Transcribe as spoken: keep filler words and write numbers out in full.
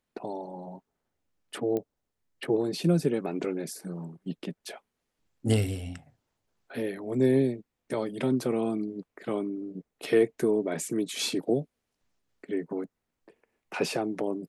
더 좋 좋은 시너지를 만들어낼 수 있겠죠. 네. 예. 오늘 어 이런저런 그런 계획도 말씀해 주시고 그리고 다시 한번